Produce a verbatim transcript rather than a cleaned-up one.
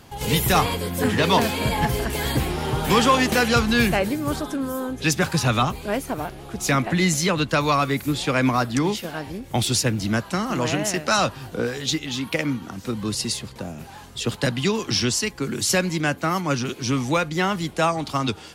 Vita, évidemment. Bonjour Vita, bienvenue. Salut, bonjour tout le monde. J'espère que ça va. Ouais, ça va. Écoute, c'est un plaisir de t'avoir avec nous sur M Radio. Je suis ravie. En ce samedi matin. Alors ouais. je ne sais pas, euh, j'ai, j'ai quand même un peu bossé sur ta... Sur ta bio, je sais que le samedi matin, moi, je, je vois bien Vita en train de,